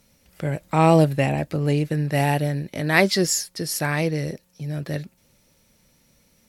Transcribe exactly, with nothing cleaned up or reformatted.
for all of that. I believe in that. And, and I just decided, you know, that